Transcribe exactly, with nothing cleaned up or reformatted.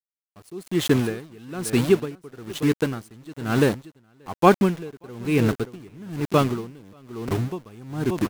அசோசியேஷன்ல எல்லாம் செய்ய பயப்படுற விஷயத்த நான் செஞ்சதுனால அபார்ட்மெண்ட்ல இருக்கிறவங்க என்னை பத்தி என்ன நினைப்பாங்களோன்னு ரொம்ப பயமா இருக்கு.